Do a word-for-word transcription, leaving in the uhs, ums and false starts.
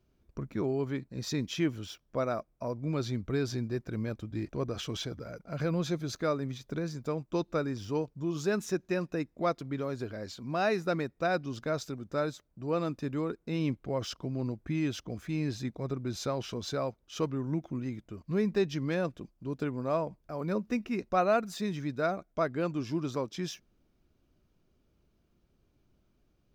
porque houve incentivos para algumas empresas em detrimento de toda a sociedade. A renúncia fiscal em vinte e três, então, totalizou duzentos e setenta e quatro bilhões de reais, mais da metade dos gastos tributários do ano anterior em impostos, como no P I S, CONFINS e contribuição social sobre o lucro líquido. No entendimento do tribunal, a União tem que parar de se endividar pagando juros altíssimos